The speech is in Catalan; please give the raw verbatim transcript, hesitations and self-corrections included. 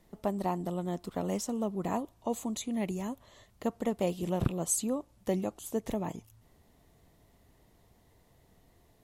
dependran de la naturalesa laboral o funcionarial que prevegi la relació de llocs de treball.